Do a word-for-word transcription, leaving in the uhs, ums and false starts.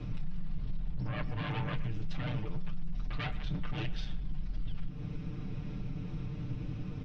Here's the tiny little cracks and creeks.